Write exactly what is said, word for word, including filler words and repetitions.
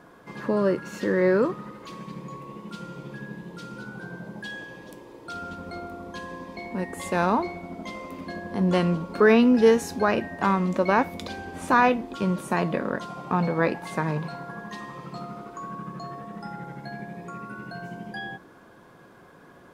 pull it through. Like so. And then bring this white, um, the left side inside the, on the right side.